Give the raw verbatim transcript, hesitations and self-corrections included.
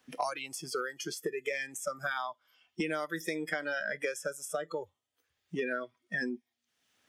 audiences are interested again somehow. You know, everything kind of, I guess, has a cycle, you know, and